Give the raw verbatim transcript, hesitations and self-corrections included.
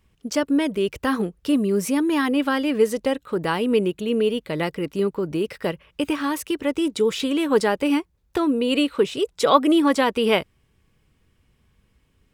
जब मैं देखता हूँ कि म्यूज़ियम में आने वाले विज़िटर खुदाई में निकली मेरी कलाकृतियों को देखकर इतिहास के प्रति जोशीले हो जाते हैं तो मेरी खुशी चौगुनी हो जाती है।